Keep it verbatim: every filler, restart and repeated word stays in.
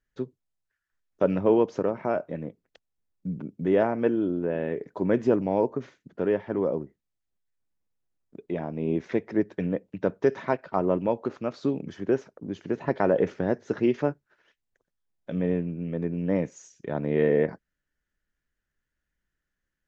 فان هو بصراحه يعني ب- بيعمل آه، كوميديا المواقف بطريقه حلوه قوي. يعني فكره ان انت بتضحك على الموقف نفسه، مش بتضحك مش بتضحك على افيهات سخيفه من من الناس يعني.